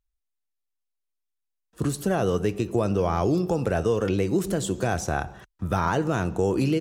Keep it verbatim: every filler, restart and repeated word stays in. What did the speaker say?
Frustrado de que cuando a un comprador le gusta su casa, va al banco y le